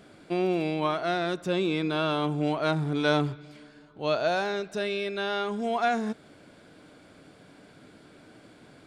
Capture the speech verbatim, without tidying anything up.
وآتيناه أهله وآتيناه أهله